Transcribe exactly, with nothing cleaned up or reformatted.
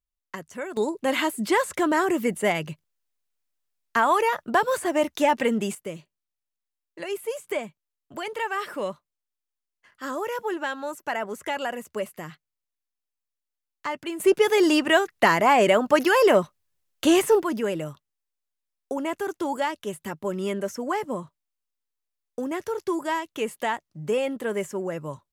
A turtle that has just come out of its egg. Ahora vamos a ver qué aprendiste. ¡Lo hiciste! ¡Buen trabajo! Ahora volvamos para buscar la respuesta. Al principio del libro, Tara era un polluelo. ¿Qué es un polluelo? Una tortuga que está poniendo su huevo. Una tortuga que está dentro de su huevo.